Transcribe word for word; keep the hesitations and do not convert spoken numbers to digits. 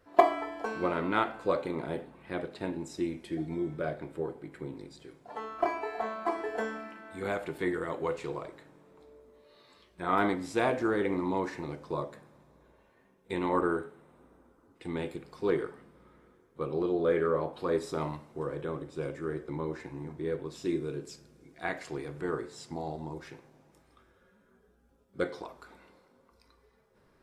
When I'm not clucking, I have a tendency to move back and forth between these two. You have to figure out what you like. Now I'm exaggerating the motion of the cluck in order to make it clear, but a little later I'll play some where I don't exaggerate the motion. You'll be able to see that it's actually a very small motion. The cluck.